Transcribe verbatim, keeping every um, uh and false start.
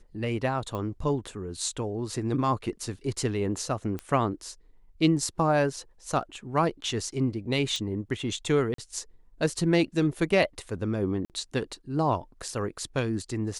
laid out on poulterers' stalls in the markets of Italy and southern France, inspires such righteous indignation in British tourists as to make them forget for the moment that larks are exposed in the